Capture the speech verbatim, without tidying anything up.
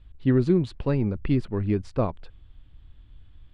He resumes playing the piece where he had stopped.